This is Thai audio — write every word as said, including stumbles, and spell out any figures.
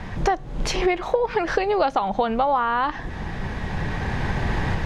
แต่ชีวิตคู่มันขึ้นอยู่กับสองคนปะวะ